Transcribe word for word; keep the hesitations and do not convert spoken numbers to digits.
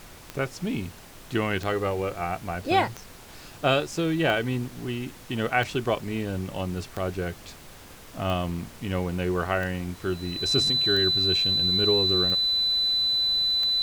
That's me. Do you want me to talk about what I, my plans? Yeah. Uh, so yeah, I mean, we, you know, Ashley brought me in on this project, um, you know, when they were hiring for the assistant curator position in the middle of the reno-